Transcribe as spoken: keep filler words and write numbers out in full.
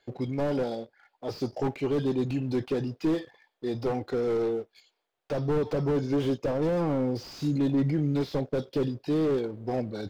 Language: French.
beaucoup de mal à, à se procurer des légumes de qualité. Et donc, euh, t'as beau, t'as beau être végétarien, euh, si les légumes ne sont pas de qualité, euh, bon, ben,